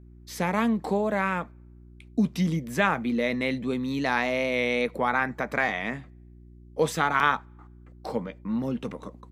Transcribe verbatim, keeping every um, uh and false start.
sarà ancora utilizzabile nel duemilaquarantatré? O sarà, come molto,